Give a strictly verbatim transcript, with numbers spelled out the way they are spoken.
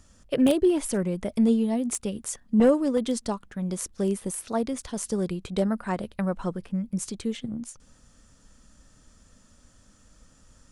It may be asserted that in the United States, no religious doctrine displays the slightest hostility to democratic and republican institutions.